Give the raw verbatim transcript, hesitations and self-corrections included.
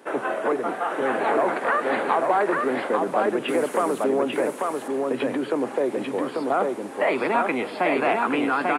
Wait a minute. Wait a minute. Okay. I'll buy the drinks for everybody, but you gotta promise me one thing. You gotta promise me one thing. That you do some of Fagan for us. David, how can you say that? I mean, I